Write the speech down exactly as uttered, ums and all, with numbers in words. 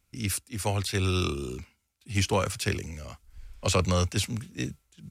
i, i forhold til historiefortælling og, og sådan noget. Det, det,